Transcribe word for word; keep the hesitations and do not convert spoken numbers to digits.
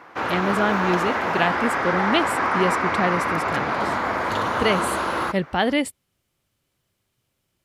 Amazon Music gratis por un mes y escuchar estos cantos. tres. El Padre